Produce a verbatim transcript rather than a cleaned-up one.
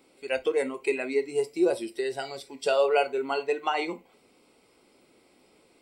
respiratoria, no que la vía digestiva. Si ustedes han escuchado hablar del mal del mayo,